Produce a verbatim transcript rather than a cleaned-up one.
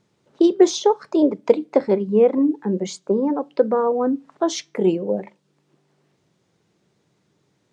Hy besocht yn de tritiger jierren in bestean op te bouwen as skriuwer.